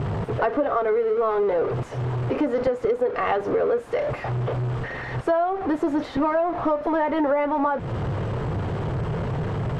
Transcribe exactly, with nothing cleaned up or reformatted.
I put it on a really long note because it just isn't as realistic. So this is a tutorial. Hopefully I didn't ramble my